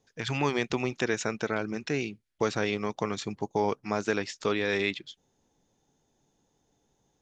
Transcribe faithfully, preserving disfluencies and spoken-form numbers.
Es un movimiento muy interesante realmente y pues ahí uno conoce un poco más de la historia de ellos.